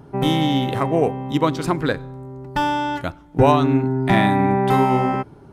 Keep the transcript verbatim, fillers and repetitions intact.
E 하고 이번 줄 삼 플랫. 그러니까 one and two